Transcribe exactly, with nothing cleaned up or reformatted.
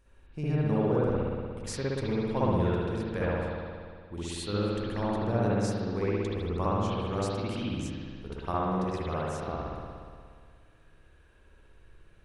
He had no weapon, except a poniard at his belt, which served to counterbalance the weight of the bunch of rusty keys that hung at his right side.